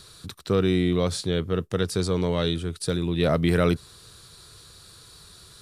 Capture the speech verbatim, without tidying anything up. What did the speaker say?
ktorý vlastne pre, pred sezónou aj, že chceli ľudia, aby hrali